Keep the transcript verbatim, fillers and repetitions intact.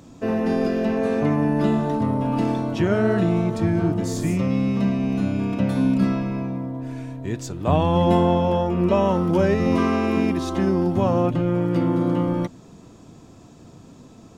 Journey to the sea. It's a long, long way to still water.